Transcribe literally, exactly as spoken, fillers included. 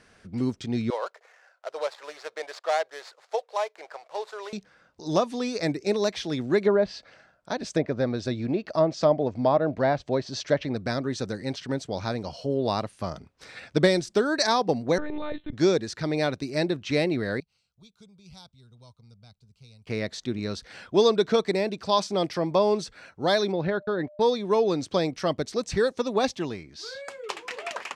moved to New York. Uh, the Westerlys have been described as folk-like and composerly, lovely and intellectually rigorous. I just think of them as a unique ensemble of modern brass voices stretching the boundaries of their instruments while having a whole lot of fun. The band's third album, Wherein Lies the Good, is coming out at the end of January. We couldn't be happier to welcome them back to the K N K X studios. Willem de Kock and Andy Clausen on trombones, Riley Mulherker and Chloe Rowlands playing trumpets. Let's hear it for the Westerlys.